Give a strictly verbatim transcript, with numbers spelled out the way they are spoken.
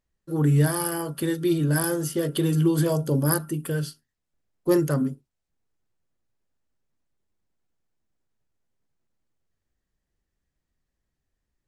seguridad, quieres vigilancia, quieres luces automáticas. Cuéntame.